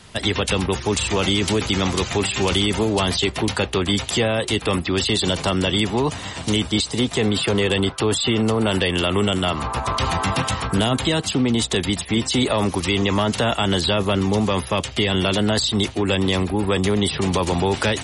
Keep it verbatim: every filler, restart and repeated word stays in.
efatra amby roapolo sy roa arivo, dimy amby roapolo sy roa arivo ho an'ny sekoly katolika eto amin'ny diocèse n'Antananarivo. Ny distrika misionneran'i Tosino nandray ny lanonana. Nampiatso ministra vitsivitsy ao amin'ny gouvernemanta anazava ny momba ny fampitehan'ny lalana sy ny olan'ny angovany eo ny solombavam-bahoaka